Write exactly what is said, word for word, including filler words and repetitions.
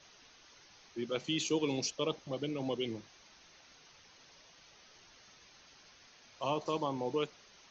بيبقى في شغل مشترك ما بيننا وما بينهم. اه طبعا موضوع